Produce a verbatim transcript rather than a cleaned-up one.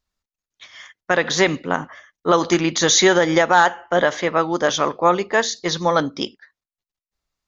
Per exemple, la utilització del llevat per a fer begudes alcohòliques és molt antic.